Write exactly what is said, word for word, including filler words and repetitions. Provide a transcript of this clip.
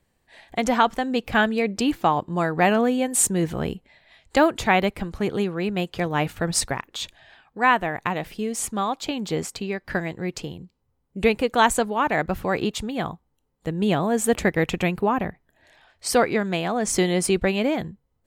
and to help them become your default more readily and smoothly. Don't try to completely remake your life from scratch. Rather, add a few small changes to your current routine. Drink a glass of water before each meal. The meal is the trigger to drink water. Sort your mail as soon as you bring it in.